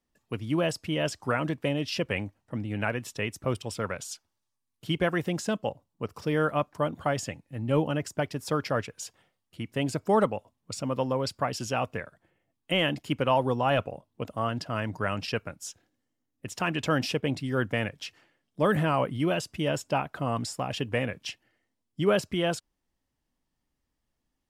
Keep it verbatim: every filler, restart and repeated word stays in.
with U S P S Ground Advantage shipping from the United States Postal Service. Keep everything simple with clear upfront pricing and no unexpected surcharges. Keep things affordable with some of the lowest prices out there. And keep it all reliable with on-time ground shipments. It's time to turn shipping to your advantage. Learn how at U S P S dot com slash advantage. U S P S